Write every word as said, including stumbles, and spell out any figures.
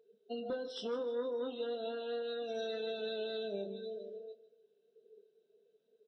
بسوی